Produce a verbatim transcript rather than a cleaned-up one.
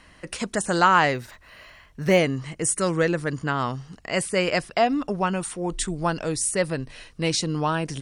kept us alive then is still relevant now. S A F M one oh four to one oh seven nationwide.